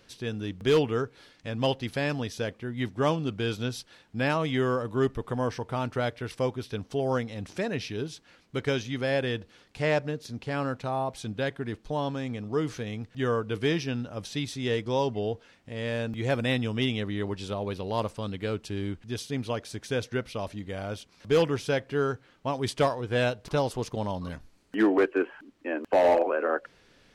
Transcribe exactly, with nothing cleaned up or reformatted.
in the builder and multifamily sector. You've grown the business. Now you're a group of commercial contractors focused in flooring and finishes because you've added cabinets and countertops and decorative plumbing and roofing. You're a division of C C A Global, and you have an annual meeting every year, which is always a lot of fun to go to. It just seems like success drips off you guys. Builder sector, why don't we start with that? Tell us what's going on there. You were with us in fall at our